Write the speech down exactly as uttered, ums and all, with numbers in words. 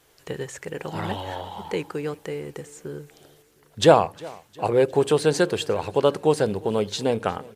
ですけれどもね、持っていく予定です。じゃあ安倍校長先生としては函館高専のこのいちねんかん